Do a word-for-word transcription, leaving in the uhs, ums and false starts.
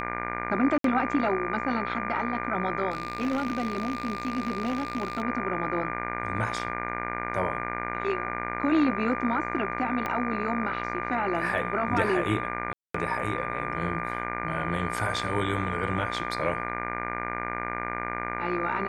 طب أنت دلوقتي لو مثلًا حد قال لك رمضان، إيه الوجبة اللي ممكن تيجي في دماغك مرتبطة برمضان؟ المحشي طبعًا. أيوه، كل بيوت مصر بتعمل أول يوم محشي فعلًا، حقيقة. برافو دي عليك. حقيقة دي حقيقة يعني ما, ما, ما ينفعش أول يوم من غير محشي بصراحة. أيوه، أنا